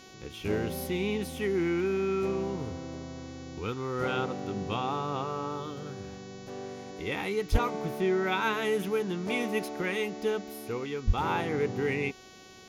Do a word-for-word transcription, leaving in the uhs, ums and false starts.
It sure seems true when we're out at the bar. Yeah, you talk with your eyes when the music's cranked up, so you buy her a drink.